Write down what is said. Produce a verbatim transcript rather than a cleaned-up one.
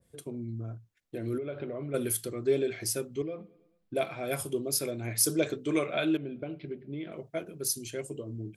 هم يعملوا لك العملة الافتراضية للحساب دولار، لا هياخدوا مثلا، هيحسب لك الدولار أقل من البنك بجنيه أو حاجة، بس مش هياخد عمولة.